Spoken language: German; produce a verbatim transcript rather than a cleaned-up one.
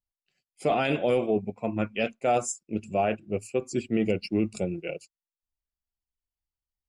Für einen Euro bekommt man Erdgas mit weit über vierzig Megajoule Brennwert.